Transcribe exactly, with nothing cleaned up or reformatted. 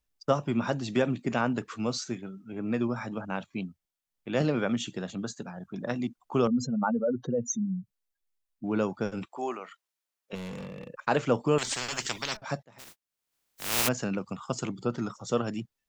صاحبي، ما حدش بيعمل كده عندك في مصر غير غير نادي واحد واحنا عارفينه. الاهلي ما بيعملش كده، عشان بس تبقى عارف. الاهلي كولر مثلا معانا بقاله ثلاث سنين. ولو كان كولر، آه عارف، لو كولر السنه دي كان بيلعب حتى حاجة، مثلا لو كان خسر البطولات اللي خسرها دي،